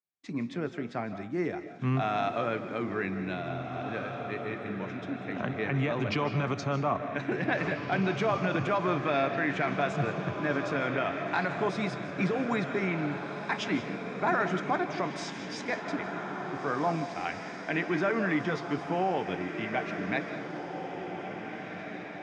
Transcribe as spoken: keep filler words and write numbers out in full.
him two or three times a year mm. uh, over in uh, in Washington. And, and yet well, the job never turned up. and the job, no, the job of uh, British ambassador never turned up. And of course, he's he's always been actually. Barrows was quite a Trump skeptic for a long time, and it was only just before that he, he actually met him